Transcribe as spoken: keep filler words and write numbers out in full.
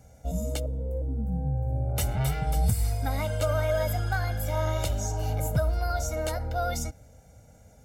My boy was a montage, a slow motion love potion.